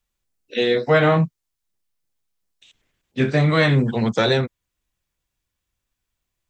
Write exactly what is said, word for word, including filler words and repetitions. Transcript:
Eh, bueno, yo tengo en como tal en